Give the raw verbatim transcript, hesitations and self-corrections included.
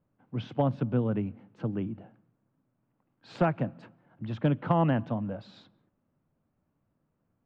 responsibility to lead. Second, I'm just going to comment on this.